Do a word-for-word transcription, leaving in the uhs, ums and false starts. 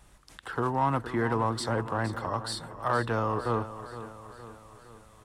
Kirwan appeared alongside Brian Cox, Ardell, oh.